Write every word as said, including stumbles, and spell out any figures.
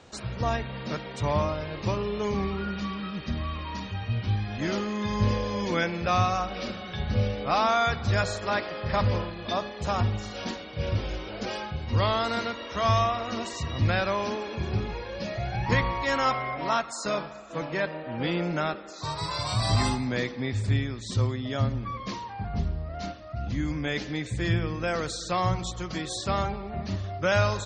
Like a toy balloon, you and I are just like a couple of tots running across a meadow, picking up lots of forget-me-nots. You make me feel so young. You make me feel there are songs to be sung, bells